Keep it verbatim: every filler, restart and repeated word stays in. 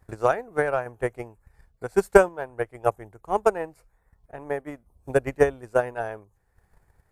design, where I am taking the system and breaking up into components, and maybe in the detailed design I am